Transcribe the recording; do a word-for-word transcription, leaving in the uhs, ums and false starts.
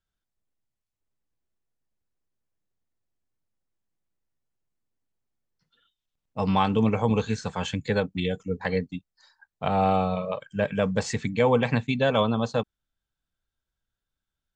هم عندهم اللحوم رخيصة فعشان كده بياكلوا الحاجات دي. آه لا لا، بس في الجو اللي احنا فيه ده، لو انا مثلا